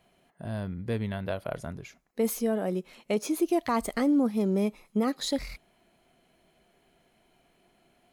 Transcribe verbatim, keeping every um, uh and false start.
ببینن در فرزندشون. بسیار عالی. چیزی که قطعاً مهمه، نقش